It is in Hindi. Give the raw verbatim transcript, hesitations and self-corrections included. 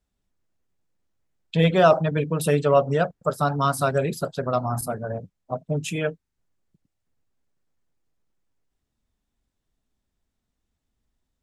ठीक है, आपने बिल्कुल सही जवाब दिया। प्रशांत महासागर ही सबसे बड़ा महासागर है। आप पूछिए।